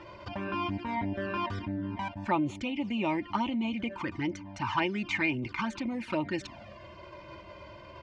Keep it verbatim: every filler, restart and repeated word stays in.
From state-of-the-art automated equipment to highly trained customer-focused